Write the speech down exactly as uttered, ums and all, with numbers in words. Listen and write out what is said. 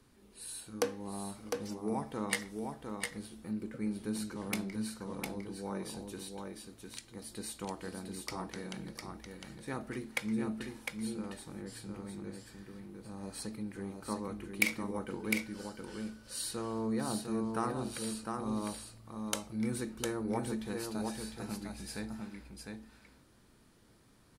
So uh, water, water is in between this cover and this cover. All the voice, it just voice, it just gets distorted, and you can't hear, and you can't hear. So yeah, pretty, yeah, pretty. Uh, Sony Ericsson doing this, doing this uh, secondary uh, cover secondary to keep the water away, the water away. So yeah, so, that was yeah, that was uh, a music player water test, water test, we can say, we can say.